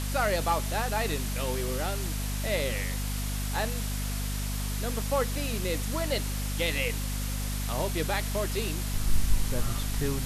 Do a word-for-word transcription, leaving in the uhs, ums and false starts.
Sorry about that, I didn't know we were on air. And number fourteen is Win It. Get in. I hope you're back fourteen. seventy-two